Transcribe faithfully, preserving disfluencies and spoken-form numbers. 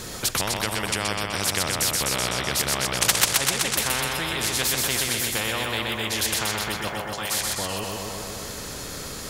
It's called a government job that has guns, but uh, I guess now I know. I think the concrete is just in case we fail, maybe they just concrete the whole place explode.